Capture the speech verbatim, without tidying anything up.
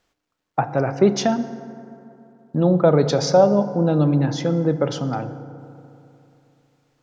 Hasta la fecha, nunca ha rechazado una nominación de personal.